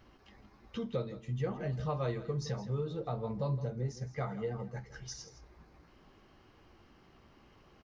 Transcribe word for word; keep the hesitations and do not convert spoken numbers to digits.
Tout en étudiant, elle travaille comme serveuse avant d'entamer sa carrière d'actrice.